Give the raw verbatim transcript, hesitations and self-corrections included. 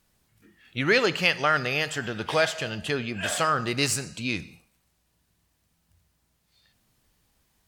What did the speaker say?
You really can't learn the answer to the question until you've discerned it isn't you.